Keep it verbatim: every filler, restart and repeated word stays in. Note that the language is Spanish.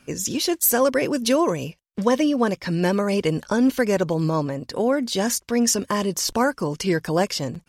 is you should celebrate with jewelry. Whether you want to commemorate an unforgettable moment or just bring some added sparkle to your collection,